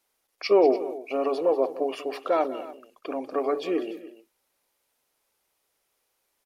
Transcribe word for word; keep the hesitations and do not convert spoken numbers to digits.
Czuł, że rozmowa półsłówkami, którą prowadzili,